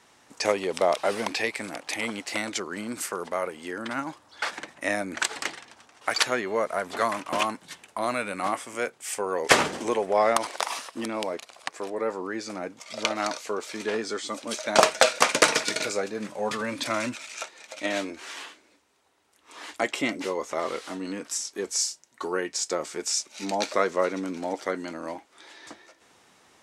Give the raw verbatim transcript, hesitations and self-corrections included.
tell you about. I've been taking that tangy tangerine for about a year now, and I tell you what, I've gone on on it and off of it for a little while, you know, like for whatever reason I'd run out for a few days or something like that because I didn't order in time, and I can't go without it. I mean, it's it's great stuff. It's multivitamin, multi-mineral.